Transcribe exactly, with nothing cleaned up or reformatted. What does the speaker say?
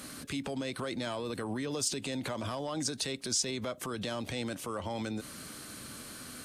people make right now, like a realistic income? How long does it take to save up for a down payment for a home in the